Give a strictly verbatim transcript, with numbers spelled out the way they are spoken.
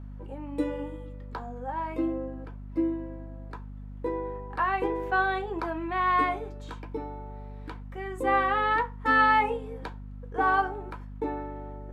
You need a light. I'd find a match, 'cause I